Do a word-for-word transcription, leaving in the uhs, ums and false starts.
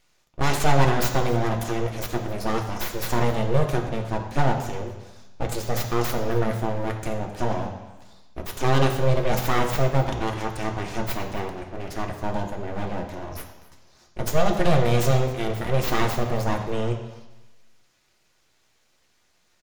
Last year when I was spending a lot of time at his company's office, he started a new company called PillowTube, which is this awesome memory foam rectangle pillow. It's tall enough for me to be a side sleeper, but not have to have my head side down like when I try to fold over my regular pillows. It's really pretty amazing, and for any side sleepers like me,